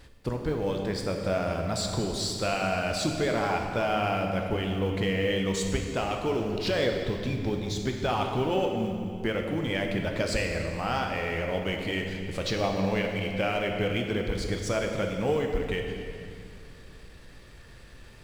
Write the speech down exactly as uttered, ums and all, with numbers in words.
troppe volte è stata nascosta, superata da quello che è lo spettacolo, un certo tipo di spettacolo, per alcuni anche da caserma, e robe che facevamo noi al militare per ridere, per scherzare tra di noi, perché